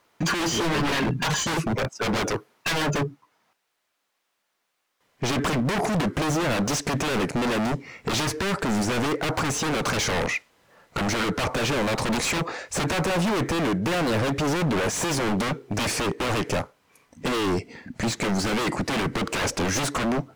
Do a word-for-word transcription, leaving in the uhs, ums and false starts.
Toi aussi, Emmanuel. Merci. Merci, à bientôt. À bientôt. J'ai pris beaucoup de plaisir à discuter avec Mélanie et j'espère que vous avez apprécié notre échange. Comme je le partageais en introduction, cette interview était le dernier épisode de la saison deux d'Effet Eureka. Et puisque vous avez écouté le podcast jusqu'au bout,